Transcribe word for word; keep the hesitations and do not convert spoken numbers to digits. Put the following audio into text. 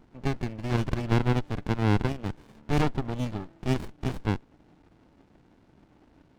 que tendría el rey Bárbaro cercano del reino. Pero como digo, es esto.